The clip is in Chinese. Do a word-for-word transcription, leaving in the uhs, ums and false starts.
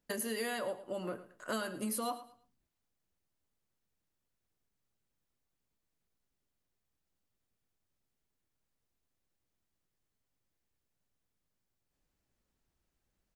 但是因为我我们呃，你说